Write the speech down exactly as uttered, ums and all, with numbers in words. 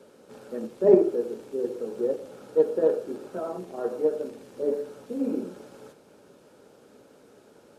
In faith as a spiritual gift, it says to some are given exceeding